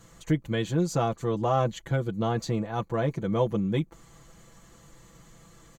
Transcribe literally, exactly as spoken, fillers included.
Strict measures after a large COVID nineteen outbreak at a Melbourne meat